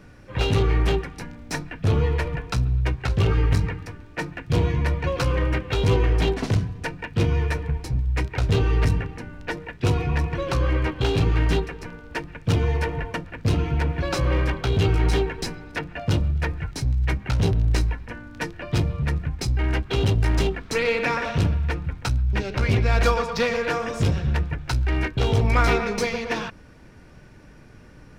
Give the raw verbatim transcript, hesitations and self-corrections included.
Jealous, don't mind the way that